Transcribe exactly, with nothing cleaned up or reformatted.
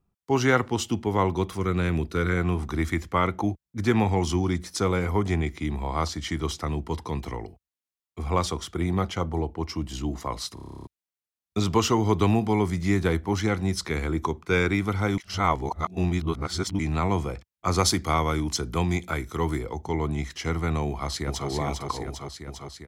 Požiar postupoval k otvorenému terénu v Griffith Parku, kde mohol zúriť celé hodiny, kým ho hasiči dostanú pod kontrolu. V hlasoch z prijímača bolo počuť zúfalstvo. Z Boshovho domu bolo vidieť aj požiarnické helikoptéry vrhajú šávo a umydlo na cestu na love a zasypávajúce domy aj krovie okolo nich červenou hasiacou látkou.